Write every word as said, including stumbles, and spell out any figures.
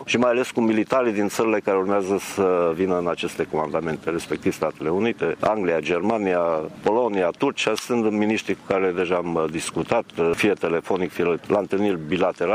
și mai ales cu militarii din țările care urmează să vină în aceste comandamente, respectiv Statele Unite, Anglia, Germania, Polonia, Turcia. Sunt miniștri cu care deja am discutat, fie telefonic, fie la întâlniri bilaterale.